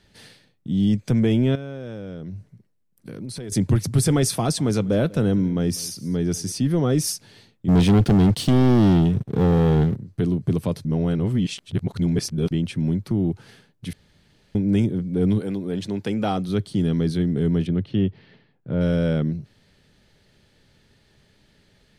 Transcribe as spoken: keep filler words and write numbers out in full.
E também é... não sei, assim, por, por ser mais fácil, mais aberta, né? mais, mais acessível, mas imagino também que é, pelo, pelo fato de não é novice, num ambiente muito nem, eu não, eu não, a gente não tem dados aqui, né? Mas eu, eu imagino que é,